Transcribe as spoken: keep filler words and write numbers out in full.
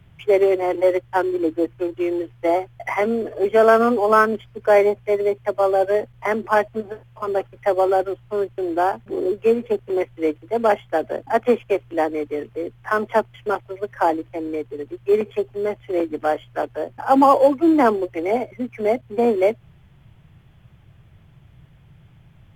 önerileri tam dile götürdüğümüzde hem Öcalan'ın olağanüstü gayretleri ve çabaları hem partimizin konudaki çabaları sonucunda bu geri çekilme süreci de başladı. Ateşkes ilan edildi. Tam çatışmasızlık hali temin edildi. Geri çekilme süreci başladı. Ama o günden bugüne hükümet, devlet